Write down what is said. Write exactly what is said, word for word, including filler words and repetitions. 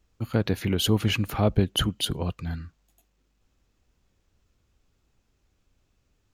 der philosophischen Fabel zuzuordnen.